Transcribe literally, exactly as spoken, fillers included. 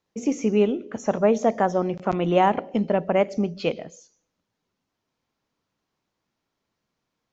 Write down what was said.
Edifici civil que serveix de casa unifamiliar entre parets mitgeres.